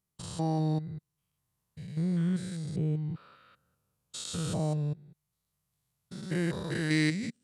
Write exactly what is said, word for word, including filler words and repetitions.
Van